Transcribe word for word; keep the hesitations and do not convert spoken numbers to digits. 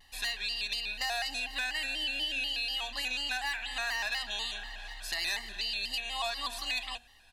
سبيل الله فلن يضل أعمالهم سيهديهم ويصلح